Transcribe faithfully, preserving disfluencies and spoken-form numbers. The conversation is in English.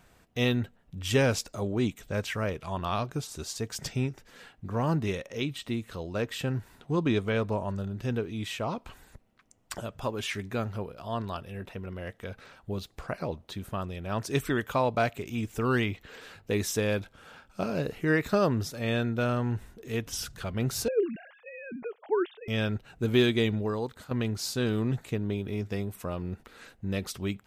in just a week. That's right. On August the sixteenth, Grandia H D Collection will be available on the Nintendo eShop. Uh, publisher Gung Ho Online Entertainment America was proud to finally announce. If you recall, back at E three, they said, uh, here it comes, and um, it's coming soon. In the video game world, coming soon can mean anything from next week